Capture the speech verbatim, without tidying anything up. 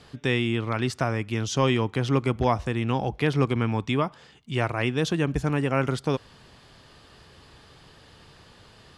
y realista de quién soy o qué es lo que puedo hacer y no, o qué es lo que me motiva, y a raíz de eso ya empiezan a llegar el resto de...